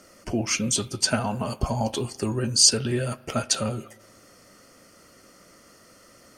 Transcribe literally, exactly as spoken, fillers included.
Portions of the town are part of the Rensselaer Plateau.